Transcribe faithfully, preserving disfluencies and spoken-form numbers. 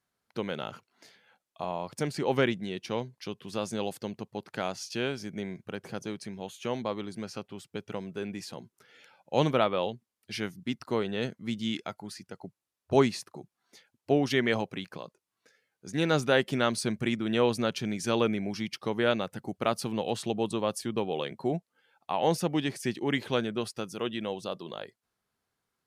domenách. A chcem si overiť niečo, čo tu zaznelo v tomto podcaste s jedným predchádzajúcim hosťom. Bavili sme sa tu s Petrom Dendisom. On vravel, že v Bitcoine vidí akúsi takú poistku. Použijem jeho príklad. Z nenazdajky nám sem prídu neoznačení zelení mužičkovia na takú pracovno-oslobodzovaciu dovolenku a on sa bude chcieť urýchlene dostať s rodinou za Dunaj.